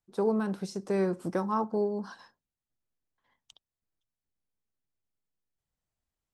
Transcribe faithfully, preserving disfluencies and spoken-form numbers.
조그만 도시들 구경하고